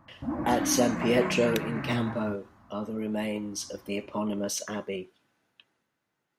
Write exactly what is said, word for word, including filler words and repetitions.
At San Pietro in Campo are the remains of the eponymous abbey.